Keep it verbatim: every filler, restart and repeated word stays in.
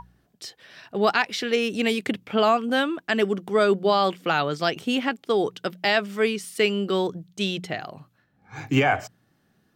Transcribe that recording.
Well, actually, you know, you could plant them and it would grow wildflowers. Like, he had thought of every single detail. Yes.